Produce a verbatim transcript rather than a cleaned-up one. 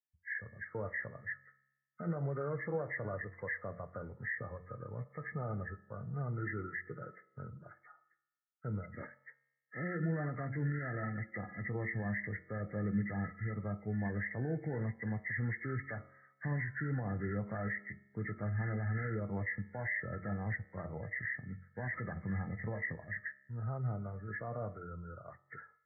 ruotsalaiset. Aina muuten, jos ruotsalaiset koskaan tapellut missä hotelleilla, ottaako ne aina sitten vaan, ne on ysystyneet, ymmärtää. Ymmärtää. Ei mulla ainakaan tule mieleen, että, että ruotsalaiset olisi päätellyt mitään hirveän kummallista lukuun ottamatta semmoista yhtä Hansi Kymaivia, joka kuitenkaan hänellähän ei ole Ruotsin passia, eikä enää asukkaan Ruotsissa, niin lasketaanko me hänet ruotsalaiseksi? No hänhän on siis Arabi-Emiraatti.